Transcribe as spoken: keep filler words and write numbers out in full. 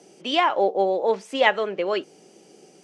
día o o o sí a dónde voy.